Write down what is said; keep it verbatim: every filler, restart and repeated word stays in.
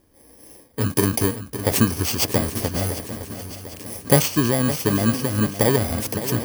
und denke, hoffentlich ist es bald vorbei. Das zu sein ist für manche eine dauerhafte Zukunft.